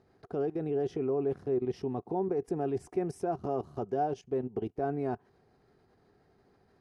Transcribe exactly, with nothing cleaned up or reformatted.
כרגע נראה שלא הולך לשום מקום, בעצם על הסכם סחר חדש בין בריטניה